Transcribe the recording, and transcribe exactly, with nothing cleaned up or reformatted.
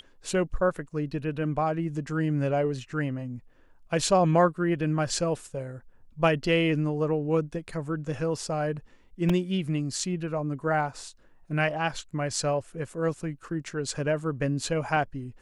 So perfectly did it embody the dream that I was dreaming. I saw Marguerite and myself there, by day in the little wood that covered the hillside, in the evening seated on the grass, and I asked myself if earthly creatures had ever been so happy